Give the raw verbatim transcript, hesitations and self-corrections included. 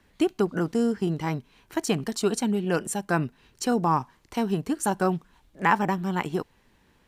tiếp tục đầu tư hình thành, phát triển các chuỗi chăn nuôi lợn gia cầm, trâu bò theo hình thức gia công đã và đang mang lại hiệu